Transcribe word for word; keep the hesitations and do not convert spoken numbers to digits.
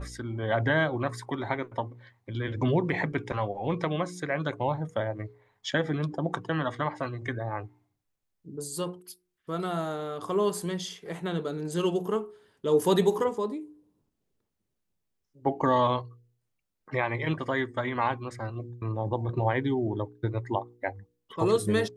نفس الاداء ونفس كل حاجه. طب الجمهور بيحب التنوع، وانت ممثل عندك مواهب، فيعني شايف ان انت ممكن تعمل افلام احسن من كده يعني. بالظبط. فانا خلاص ماشي، احنا نبقى ننزله بكره لو فاضي. بكره فاضي. بكره يعني امتى؟ طيب في اي ميعاد مثلا ممكن اظبط مواعيدي ولو كده نطلع يعني، نشوف خلاص الدنيا. ماشي.